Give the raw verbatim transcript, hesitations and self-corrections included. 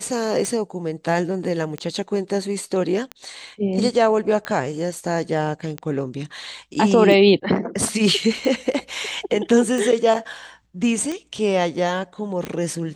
esa- ese documental donde la muchacha cuenta su historia. Ella Sí, ya volvió acá, ella está ya acá en Colombia. a Y sobrevivir. sí, entonces ella dice que allá como resultado